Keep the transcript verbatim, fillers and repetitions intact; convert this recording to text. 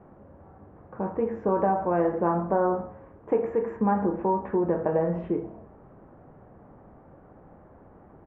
Caustic soda, for example, takes six months to flow through the balance sheet.